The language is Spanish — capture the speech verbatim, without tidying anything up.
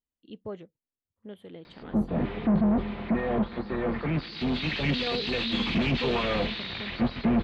y pollo. No se le echa más. Okay. Uh-huh.